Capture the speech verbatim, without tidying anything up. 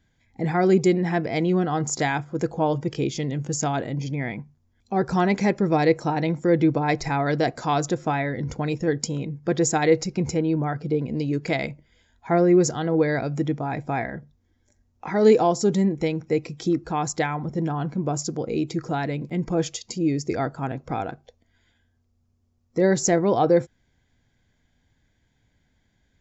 and Harley didn't have anyone on staff with a qualification in facade engineering. Arconic had provided cladding for a Dubai tower that caused a fire in twenty thirteen, but decided to continue marketing in the U K. Harley was unaware of the Dubai fire. Harley also didn't think they could keep costs down with a non-combustible A two cladding and pushed to use the Arconic product. There are several other